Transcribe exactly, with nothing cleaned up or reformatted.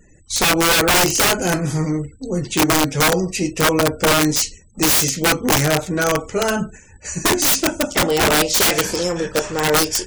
So when I raised that, and when she went home, she told her parents, "This is what we have now planned." So, and we arranged everything, and we got married